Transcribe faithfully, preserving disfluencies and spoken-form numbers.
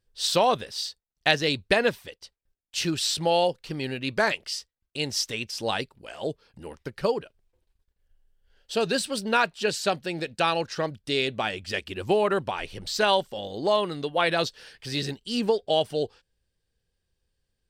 saw this as a benefit to small community banks in states like, well, North Dakota. So this was not just something that Donald Trump did by executive order, by himself, all alone in the White House, because he's an evil, awful